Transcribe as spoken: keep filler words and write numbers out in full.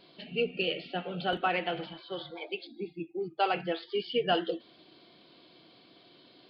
Es diu que, segons el parer dels assessors mèdics, dificulta l'exercici del joc.